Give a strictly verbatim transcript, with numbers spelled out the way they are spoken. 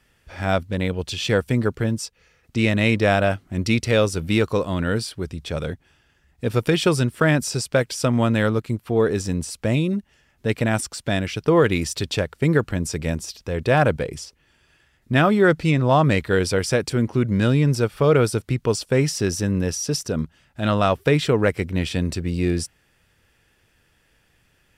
have been able to share fingerprints, D N A data, and details of vehicle owners with each other. If officials in France suspect someone they are looking for is in Spain, they can ask Spanish authorities to check fingerprints against their database. Now European lawmakers are set to include millions of photos of people's faces in this system and allow facial recognition to be used.